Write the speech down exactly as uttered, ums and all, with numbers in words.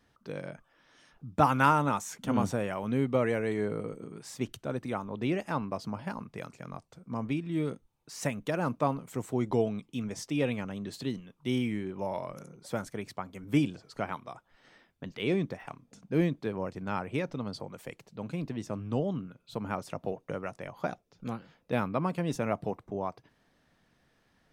eh, bananas kan mm. man säga. Och nu börjar det ju svikta lite grann. Och det är det enda som har hänt egentligen. Att man vill ju sänka räntan för att få igång investeringarna i industrin. Det är ju vad svenska Riksbanken vill ska hända. Men det har ju inte hänt. Det har ju inte varit i närheten av en sån effekt. De kan inte visa någon som helst rapport över att det har skett. Nej. Det enda man kan visa en rapport på att